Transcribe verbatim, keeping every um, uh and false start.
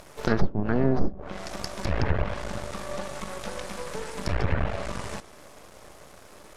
This one is.